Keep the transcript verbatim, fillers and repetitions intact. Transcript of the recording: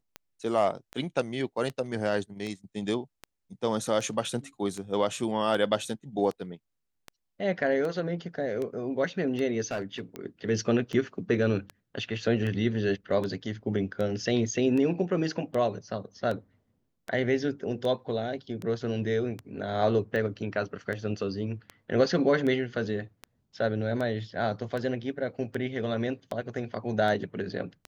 sei lá, trinta mil, quarenta mil reais no mês, entendeu? Então, isso eu acho bastante coisa. Eu acho uma área bastante boa também. É, cara, eu sou meio que, cara, eu, eu gosto mesmo de engenharia, sabe? Tipo, de vez em quando aqui eu fico pegando as questões dos livros, das provas aqui, fico brincando, sem, sem nenhum compromisso com prova, sabe? sabe? Às vezes um tópico lá que o professor não deu na aula, eu pego aqui em casa pra ficar estudando sozinho. É um negócio que eu gosto mesmo de fazer, sabe? Não é mais, ah, tô fazendo aqui pra cumprir regulamento, falar que eu tenho faculdade, por exemplo.